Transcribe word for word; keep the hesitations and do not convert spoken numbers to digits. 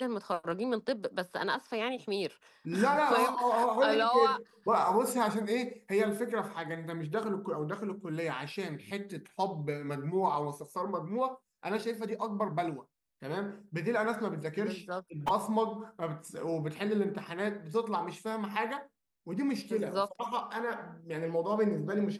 متخرجين من طب، بس انا اسفه يعني حمير. لا لا فاهم؟ هقول لك اللي هو بصي، عشان ايه هي الفكره في حاجه، انت مش داخل الك- او داخل الكليه عشان حته حب مجموعه او استخسار مجموعه. انا شايفه دي اكبر بلوه. تمام، بتلاقي ناس ما بتذاكرش، بالظبط بتبصمج، ما بتس... وبتحل الامتحانات بتطلع مش فاهمه حاجه. ودي مشكله بالظبط. بصراحه. انا يعني الموضوع بالنسبه لي مش